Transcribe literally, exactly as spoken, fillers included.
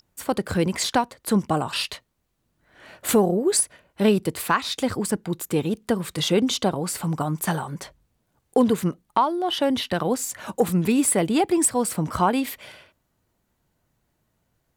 von der Königsstadt zum Palast. Voraus reitet festlich ausgeputzte Ritter auf den schönsten Ross vom ganzen Land. Und auf dem allerschönsten Ross, auf dem weißen Lieblingsross vom Kalif,